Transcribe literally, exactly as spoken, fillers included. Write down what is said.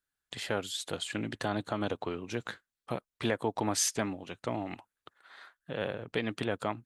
şarj istasyonu, bir tane kamera koyulacak. Pa- Plaka okuma sistemi olacak, tamam mı? Ee, benim plakam